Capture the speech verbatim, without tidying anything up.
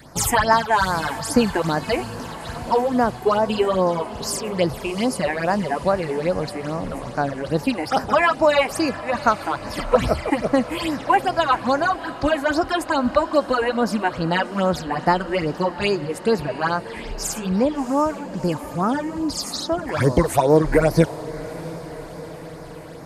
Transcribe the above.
Salada sin tomate o un acuario sin delfines. Será grande el acuario, digo yo, porque si no, no caben los delfines. Bueno, pues sí, jaja. Pues, pues toca abajo, ¿no? Pues nosotros tampoco podemos imaginarnos la tarde de COPE, y esto es verdad, sin el humor de Juan Solo. Ay, por favor, gracias.